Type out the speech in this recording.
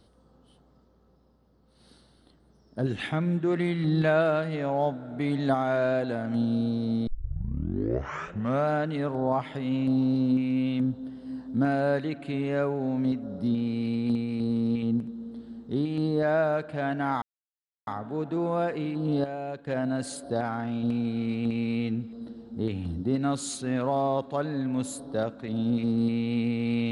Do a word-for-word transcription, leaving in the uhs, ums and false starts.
الحمد لله رب العالمين الرحمن الرحيم مالك يوم الدين إياك نعبد وإياك نستعين اهدنا الصراط المستقيم